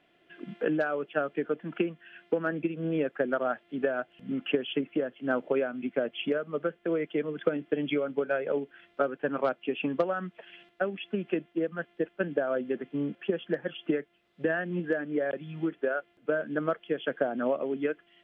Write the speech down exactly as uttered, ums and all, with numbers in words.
لاوە چاوپێکەوتن بکەین بۆمان گرنگ نییە کە لە ڕاستیدا کێشەی سیاسی ناوخۆی ئەمریکا چییە، مەبەستەوەی کە ئێمە بتوانین سەرنجیوان بۆ لای ئەو بابەتەن ڕابکێشین. بەڵام ئەو شتەی کە ئێمە سرفەن داوای لێ دەکەین پێش لە هەر شتێک دانی زانیاری وردە بە لەمەڕ کێشەکانەوە. ئەوە یەک